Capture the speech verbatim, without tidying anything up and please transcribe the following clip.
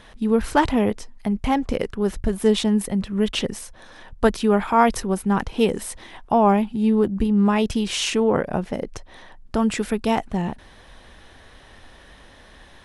You were flattered and tempted with positions and riches, but your heart was not his, or you would be mighty sure of it. Don't you forget that.